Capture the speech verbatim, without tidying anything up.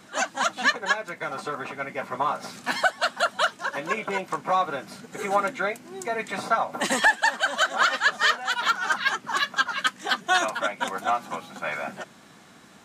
You can imagine the kind of service you're going to get from us. And me being from Providence, if you want a drink, get it yourself. No, Frankie, we're not supposed to say that.